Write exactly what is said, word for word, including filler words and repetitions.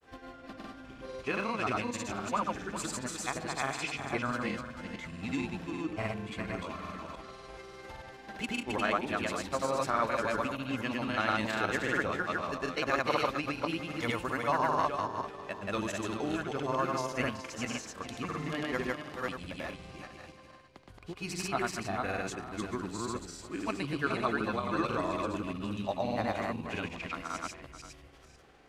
General guidance is one hundred percent satisfaction generated to you and to your people like Jens tell us, however, we need them to their that they have a completely different God, and those old dogs think yes, forgive them their pride. He's constant us with the rules. We want to hear how the world is all and